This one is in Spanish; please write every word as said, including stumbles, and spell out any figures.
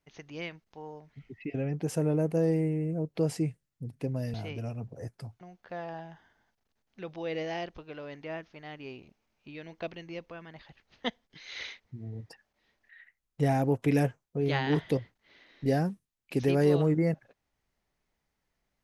ese tiempo. Sí, de repente sale la lata de auto así, el tema de, la, de Sí, los repuestos. nunca lo pude heredar porque lo vendía al final y, y yo nunca aprendí después a manejar. Pucha. Ya, pues Pilar, oye, un Ya, gusto. Ya, que te sí, vaya pues, muy bien.